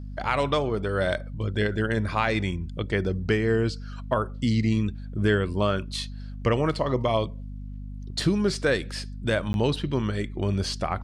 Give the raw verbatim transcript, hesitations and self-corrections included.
I don't know where they're at, but they're they're in hiding. Okay, the bears are eating their lunch. But I want to talk about two mistakes that most people make when the stock